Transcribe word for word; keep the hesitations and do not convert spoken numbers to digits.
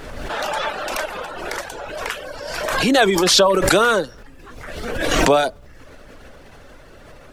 He never even showed a gun. But